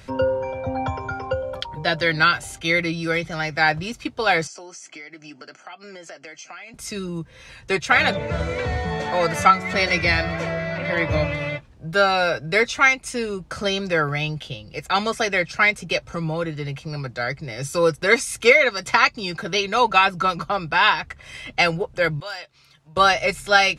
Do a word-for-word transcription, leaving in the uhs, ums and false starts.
that they're not scared of you or anything like that. These people are so scared of you, but the problem is that they're trying to, they're trying to, oh, the song's playing again. Here we go. The, they're trying to claim their ranking. It's almost like they're trying to get promoted in the Kingdom of Darkness. So it's, they're scared of attacking you because they know God's gonna come back and whoop their butt. But it's like,